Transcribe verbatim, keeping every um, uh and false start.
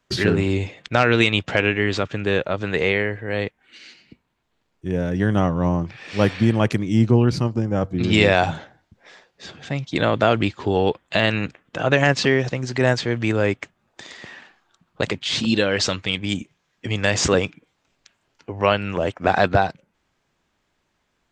It's true. really not really any predators up in the up in the air, right? Yeah, you're not wrong. Like being like an eagle or something, that'd be really Yeah. fun. So I think, you know, that would be cool. And the other answer, I think is a good answer would be like like a cheetah or something. It'd be it'd be nice to like run like that at that